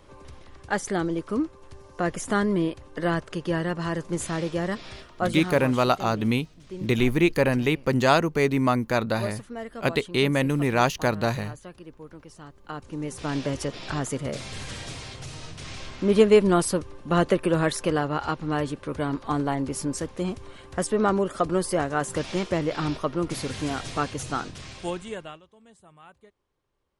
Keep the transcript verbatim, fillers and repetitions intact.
अस्सलाम वालेकुम। पाकिस्तान में रात के ग्यारह, भारत में साढ़े ग्यारह। ਜੀ ਕਰਨ ਵਾਲਾ ਆਦਮੀ ਡਿਲੀਵਰੀ ਕਰਨ ਲਈ ਪੰਜਾਹ ਰੁਪਏ ਦੀ ਮੰਗ ਕਰਦਾ ਹੈ ਅਤੇ ਇਹ ਮੈਨੂੰ ਨਿਰਾਸ਼ ਕਰਦਾ ਹੈ। आपकी मेज़बान बहजत हाजिर है। मीडियम वेव नौ सौ बहत्तर किलो हर्ट्ज के अलावा आप हमारा ये प्रोग्राम ऑनलाइन भी सुन सकते हैं। हस्बे मामूल खबरों से आगाज करते हैं। पहले अहम खबरों की सुर्खियां। पाकिस्तान फौजी अदालतों में समाअत के